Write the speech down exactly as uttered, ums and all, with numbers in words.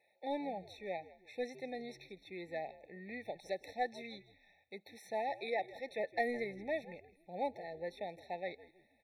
un an, tu as choisi tes manuscrits, tu les as lus, enfin, tu les as traduits et tout ça, et après, tu as analysé les images, mais vraiment, tu as battu un travail